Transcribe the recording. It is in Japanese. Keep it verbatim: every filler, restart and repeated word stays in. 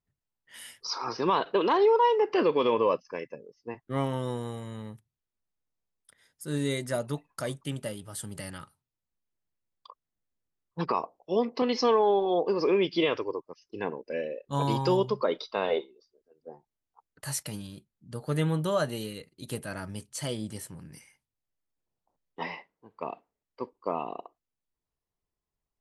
そうですね。まあ、でも内容ないんだったらどこでもドア使いたいですね。うーん。それで、じゃあ、どっか行ってみたい場所みたいな。なんか、本当にその、それこそ海きれいなとことか好きなので、まあ離島とあか行きたいですね、全然。あ、確かに、どこでもドアで行けたらめっちゃいいですもんね。ええ、なんか、どっか、